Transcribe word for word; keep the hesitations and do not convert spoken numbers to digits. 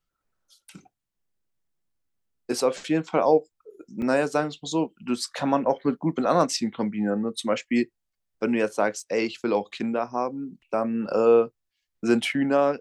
ist auf jeden Fall auch, naja, sagen wir es mal so, das kann man auch mit, gut mit anderen Zielen kombinieren. Ne? Zum Beispiel, wenn du jetzt sagst, ey, ich will auch Kinder haben, dann äh, sind Hühner